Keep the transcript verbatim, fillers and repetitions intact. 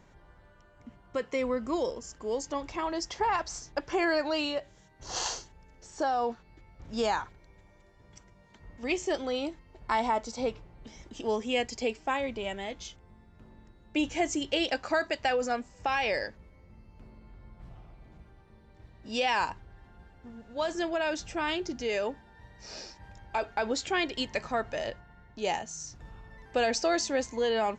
But they were ghouls. Ghouls don't count as traps, apparently. So, yeah. Recently, I had to take, well, he had to take fire damage because he ate a carpet that was on fire. Yeah. Wasn't what I was trying to do. I, I was trying to eat the carpet, yes. But our sorceress lit it on